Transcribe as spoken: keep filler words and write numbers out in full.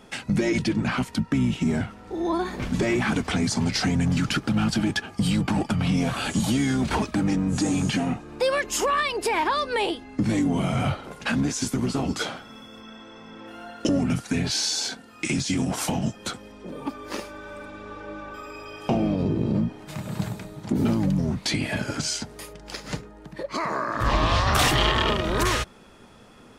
They didn't have to be here. What? They had a place on the train and you took them out of it. You brought them here. You put them in danger. They were trying to help me! They were. And this is the result. All of this is your fault. Oh, no more tears.